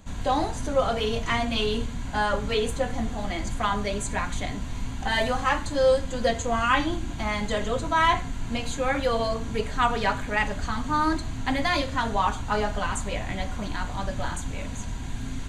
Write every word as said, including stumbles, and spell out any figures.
Don't throw away any uh, waste components from the instruction. Uh, you have to do the drawing and the rotowipe. Make sure you recover your correct compound, and then you can wash all your glassware and then clean up all the glasswares.